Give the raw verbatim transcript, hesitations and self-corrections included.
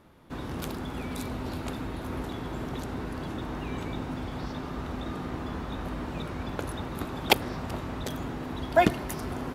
Break.